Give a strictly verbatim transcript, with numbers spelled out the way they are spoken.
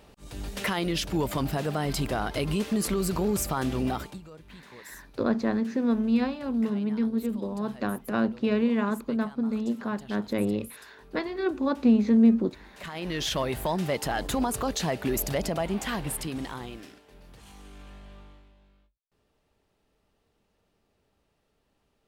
Keine Spur vom Vergewaltiger. Ergebnislose Großfahndung nach Igor Pikos. तो अचानक से मम्मी आई और मम्मी ने मुझे बहुत डांटा कि अरे रात को नाखून नहीं काटना चाहिए। मैंने ना बहुत रीजन भी पूछा। Keine Scheu vorm Wetter. Thomas Gottschalk löst Wetter bei den Tagesthemen ein.